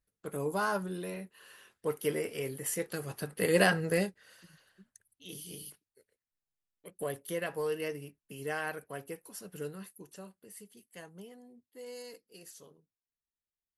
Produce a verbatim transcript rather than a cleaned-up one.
probable, porque el, el desierto es bastante grande y cualquiera podría ti- tirar cualquier cosa, pero no he escuchado específicamente eso.